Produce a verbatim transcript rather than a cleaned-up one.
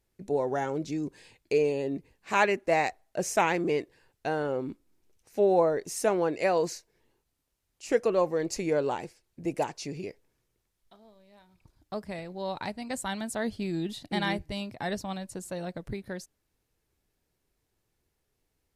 people around you, and how did that assignment um, for someone else trickled over into your life that got you here? Okay, well, I think assignments are huge, and mm-hmm. I think I just wanted to say like a precursor